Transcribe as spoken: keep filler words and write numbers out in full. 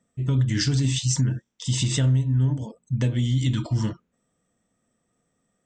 Époque du joséphisme qui fit fermer nombre d'abbayes et de couvents.